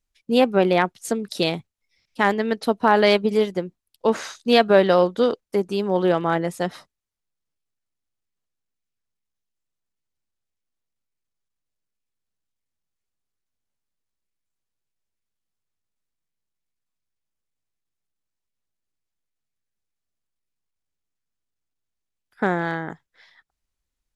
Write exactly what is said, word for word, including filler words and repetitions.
Niye böyle yaptım ki? Kendimi toparlayabilirdim. Of, niye böyle oldu dediğim oluyor maalesef. Ha.